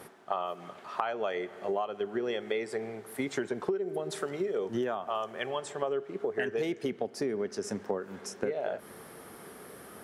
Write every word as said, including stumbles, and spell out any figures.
um, highlight a lot of the really amazing features, including ones from you, yeah, um, and ones from other people here. And pay people too, which is important. That, yeah.